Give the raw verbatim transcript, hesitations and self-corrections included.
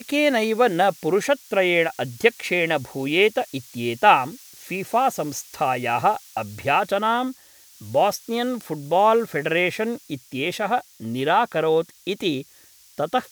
एकेनैव न पुरुषत्रयेण अध्यक्षेण भूयेत इत्येतां फीफासंस्थायाः अभ्याचनां Bosnian football federation इत्येषः निराकरोत् इति ततः